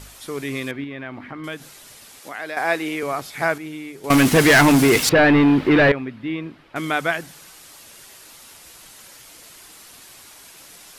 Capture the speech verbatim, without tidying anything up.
رسوله نبينا محمد وعلى آله وأصحابه ومن تبعهم بإحسان إلى يوم الدين. أما بعد،